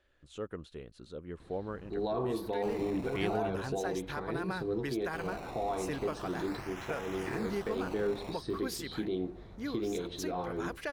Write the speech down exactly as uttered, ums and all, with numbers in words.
circumstances of your former intercourse. भान्सा स्थापनामा विस्तारमा शिल्पकला र ध्यान दिएकोमा म खुसी भएँ। यो साँच्चै प्रभावशाली